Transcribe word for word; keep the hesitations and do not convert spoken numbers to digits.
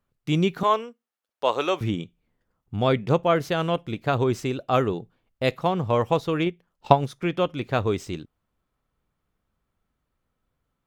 তিনিখন পহলভি মধ্য পাৰ্চীয়ানত লিখা হৈছিল আৰু এখন হৰ্ষচৰিত সংস্কৃতত লিখা হৈছিল।